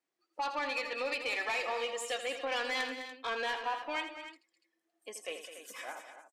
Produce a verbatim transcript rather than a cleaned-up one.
Popcorn you get at the movie theater, right? Only the stuff they put on them, on that popcorn, is fake.